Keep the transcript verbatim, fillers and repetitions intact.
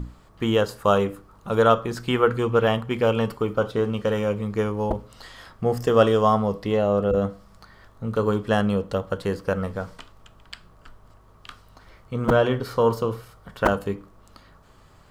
P S five. अगर आप इस कीवर्ड के ऊपर रैंक भी कर लें तो कोई परचेज़ नहीं करेगा, क्योंकि वो मुफ्त वाली आवाम होती है और उनका कोई प्लान नहीं होता परचेज़ करने का। Invalid source of traffic,